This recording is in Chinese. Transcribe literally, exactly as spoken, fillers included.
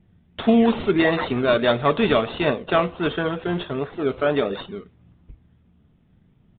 凸四边形的两条对角线将自身分成四个三角形。